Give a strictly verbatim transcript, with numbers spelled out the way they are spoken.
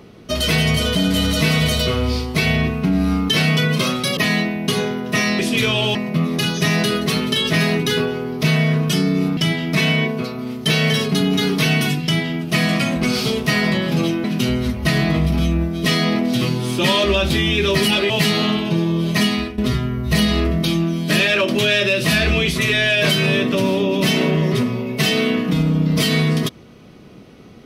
Solo ha sido un avión, pero puede ser muy cierto